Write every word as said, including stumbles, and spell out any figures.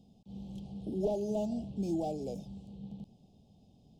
Walang mi wale.